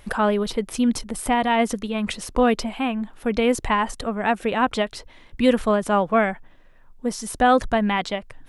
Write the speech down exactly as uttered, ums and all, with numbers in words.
melancholy which had seemed to the sad eyes of the anxious boy to hang, for days past, over every object, beautiful as all were, was dispelled by magic,